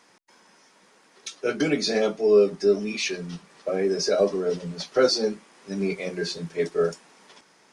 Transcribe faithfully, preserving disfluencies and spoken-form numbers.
A good example of deletion by this algorithm is present in the Anderson paper.